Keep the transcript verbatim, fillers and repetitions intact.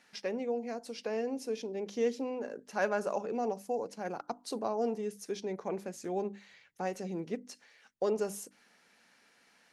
Verständigung herzustellen zwischen den Kirchen, äh, teilweise auch immer noch Vorurteile abzubauen, die es zwischen den Konfessionen weiterhin gibt. Und das